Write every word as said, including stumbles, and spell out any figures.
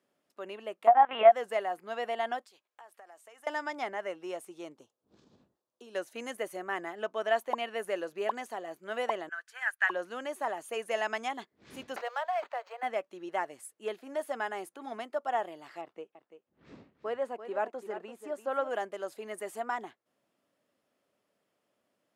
Disponible cada día desde las nueve de la noche hasta las seis de la mañana del día siguiente. Y los fines de semana lo podrás tener desde los viernes a las nueve de la noche hasta los lunes a las seis de la mañana. Si tu semana está llena de actividades y el fin de semana es tu momento para relajarte, puedes activar tu servicio solo durante los fines de semana.